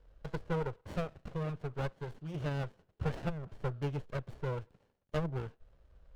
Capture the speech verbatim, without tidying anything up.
episode of Cut Plum for Breakfast. We have perhaps our biggest episode ever